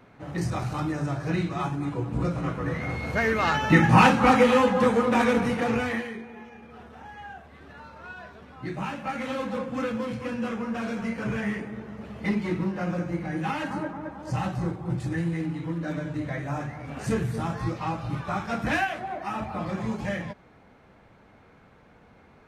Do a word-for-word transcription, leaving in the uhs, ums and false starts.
इसका खामियाजा गरीब आदमी को भुगतना पड़ेगा। सही बात है। ये भाजपा के लोग जो गुंडागर्दी कर रहे हैं, ये भाजपा के लोग जो पूरे मुल्क के अंदर गुंडागर्दी कर रहे हैं, इनकी गुंडागर्दी का इलाज साथियों कुछ नहीं है। इनकी गुंडागर्दी का इलाज सिर्फ साथियों आपकी ताकत है, आपका वजूद है।